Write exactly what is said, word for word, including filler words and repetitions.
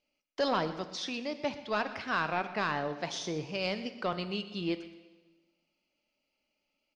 Dylai fod tri neu bedwar car ar gael, felly hen ddigon i ni gyd